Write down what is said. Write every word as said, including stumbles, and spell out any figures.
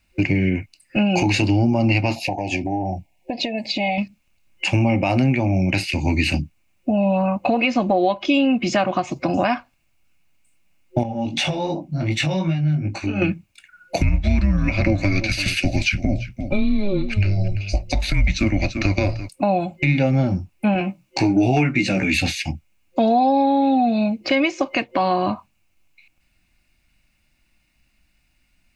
를 응, 거기서 너무 많이 해봤어가지고 그치, 그치. 정말 많은 경험을 했어 거기서. 어, 거기서 뭐 워킹 비자로 갔었던 거야? 어, 처, 아니 처음에는 그 응. 공부를 하러 가야 됐었어가지고 음. 그냥 학생 비자로 갔다가 어, 일 년은 응. 그 워홀 비자로 있었어. 어, 재밌었겠다.